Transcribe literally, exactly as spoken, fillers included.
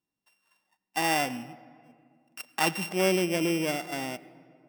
Um, I just really wanted to uh,